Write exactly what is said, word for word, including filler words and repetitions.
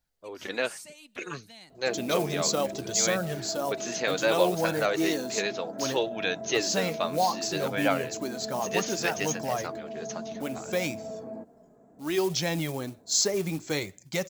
我觉得那那种himself to discern himself， 我之前有在网络上看到一些影片，那种错误的健身方式，真的会让人直接死在健身台上面，我觉得超级可怕的。Real, genuine, saving faith gets